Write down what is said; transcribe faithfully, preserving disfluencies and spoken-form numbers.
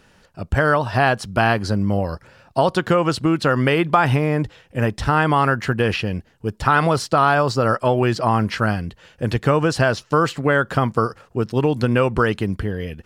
Apparel, hats, bags, and more. Alta-Covas boots are made by hand in a time-honored tradition with timeless styles that are always on trend. And Tecovas has first wear comfort with little to no break-in period.